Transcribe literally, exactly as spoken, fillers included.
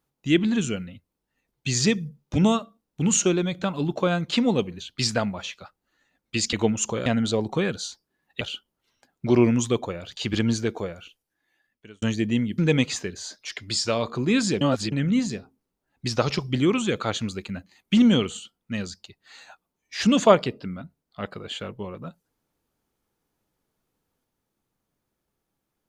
diyebiliriz örneğin. Bize buna bunu söylemekten alıkoyan kim olabilir bizden başka? Biz egomuz koyar, kendimizi alıkoyarız. Eğer gururumuz da koyar, kibrimiz de koyar. Biraz önce dediğim gibi demek isteriz. Çünkü biz daha akıllıyız ya, önemliyiz ya. Biz daha çok biliyoruz ya karşımızdakinden. Bilmiyoruz ne yazık ki. Şunu fark ettim ben arkadaşlar bu arada.